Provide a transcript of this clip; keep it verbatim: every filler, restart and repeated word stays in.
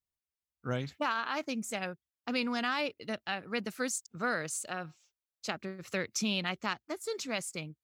right? Yeah, I think so. I mean, when I uh, read the first verse of chapter thirteen, I thought, that's interesting.